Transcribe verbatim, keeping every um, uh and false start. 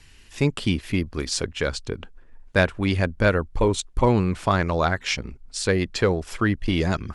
think he feebly suggested that we had better postpone final action, say till three p m